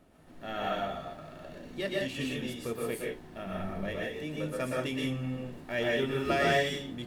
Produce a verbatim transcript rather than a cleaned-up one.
uh, yet usually is perfect. Uh, but I think it's something I don't like